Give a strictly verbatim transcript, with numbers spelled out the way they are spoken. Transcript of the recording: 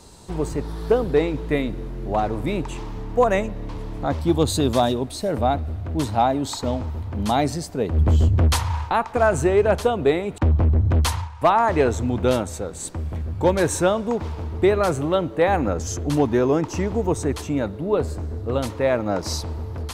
Você também tem o aro vinte, porém, aqui você vai observar, os raios são mais estreitos. A traseira também tem várias mudanças, começando pelas lanternas. O modelo antigo você tinha duas lanternas